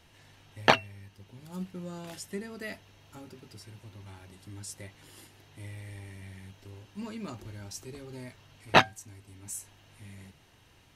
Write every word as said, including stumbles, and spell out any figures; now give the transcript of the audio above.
えー、とこのアンプはステレオでアウトプットすることができまして、えー、ともう今これはステレオで、えー、つないでいます。えー